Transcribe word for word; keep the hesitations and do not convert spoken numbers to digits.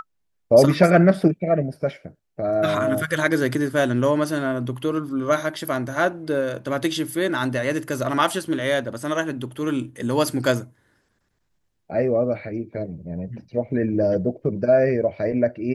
فهو صح صح. بيشغل نفسه ويشغل المستشفى ف صح انا فاكر حاجه زي كده فعلا، اللي هو مثلا انا الدكتور اللي رايح اكشف عند حد، آه، طب هتكشف فين؟ عند عياده كذا، انا ما اعرفش اسم العياده بس انا رايح للدكتور اللي هو اسمه كذا. ايوه ده حقيقي فعلا. يعني انت تروح للدكتور ده يروح قايل لك ايه،